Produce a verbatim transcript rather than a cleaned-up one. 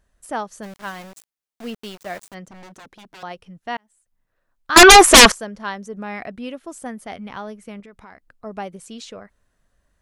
Self sometimes. We thieves are sentimental people, I confess. I myself sometimes admire a beautiful sunset in Alexandra Park or by the seashore.